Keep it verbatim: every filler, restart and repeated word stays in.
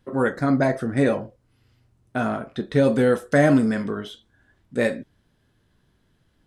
were to come back from hell uh, to tell their family members that